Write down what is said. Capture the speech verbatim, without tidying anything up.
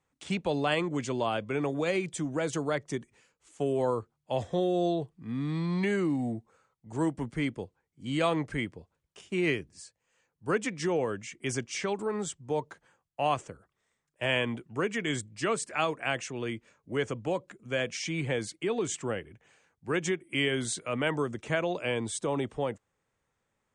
keep a language alive, but in a way to resurrect it for a whole new group of people, young people, kids. Bridget George is a children's book author, and Bridget is just out, actually, with a book that she has illustrated. Bridget is a member of the Kettle and Stony Point